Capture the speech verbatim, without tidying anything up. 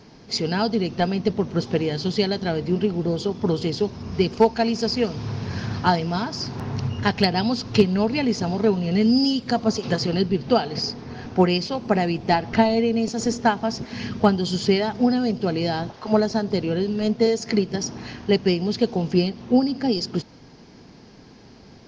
accionados directamente por Prosperidad Social a través de un riguroso proceso de focalización. Además, aclaramos que no realizamos reuniones ni capacitaciones virtuales. Por eso, para evitar caer en esas estafas, cuando suceda una eventualidad como las anteriormente descritas, le pedimos que confíen única y exclusivamente